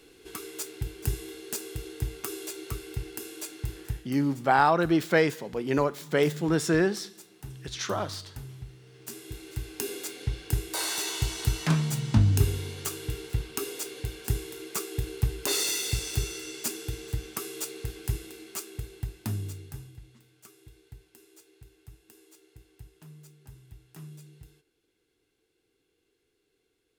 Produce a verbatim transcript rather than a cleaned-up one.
You vow to be faithful, but you know what faithfulness is? It's trust.